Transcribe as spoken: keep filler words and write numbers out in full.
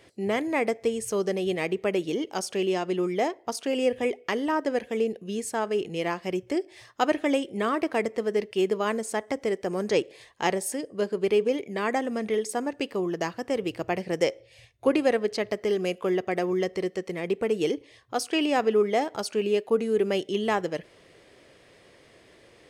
நன்னடத்தை சோதனையின் அடிப்படையில் ஆஸ்திரேலியாவில் உள்ள ஆஸ்திரேலியர்கள் அல்லாதவர்களின் வீசாவை நிராகரித்து அவர்களை நாடு கடத்துவதற்கு ஏதுவான சட்ட திருத்தம் ஒன்றை அரசு வெகு விரைவில் நாடாளுமன்றில் சமர்ப்பிக்க உள்ளதாக தெரிவிக்கப்படுகிறது. குடிவரவு சட்டத்தில் மேற்கொள்ளப்பட உள்ள திருத்தத்தின் அடிப்படையில் ஆஸ்திரேலியாவில் உள்ள ஆஸ்திரேலிய குடியுரிமை இல்லாதவர்கள்